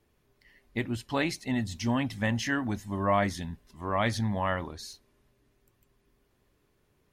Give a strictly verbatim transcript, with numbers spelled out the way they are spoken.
It was placed in its joint venture with Verizon, Verizon Wireless.